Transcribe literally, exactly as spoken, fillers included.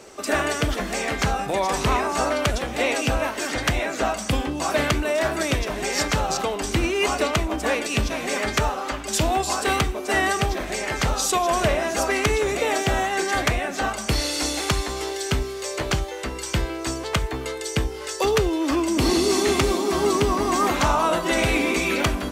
Time. Put your hands up. Boy, put your hands up. Put your hands up. Put your hands up. Food, family, friends. It's gonna lead the way. Put your hands up. Toast to them. So let's begin. Put your hands up. Ooh, holiday.